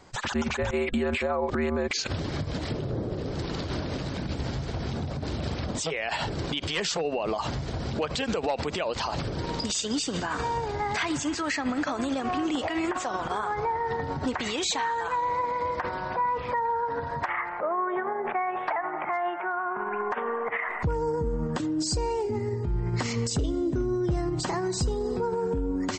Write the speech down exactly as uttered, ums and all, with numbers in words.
Wikipedia Show Remix。姐，你别说我了，我真的忘不掉他。你醒醒吧，他已经坐上门口那辆宾利跟人走了，你别傻了。谁了，请不要吵醒我。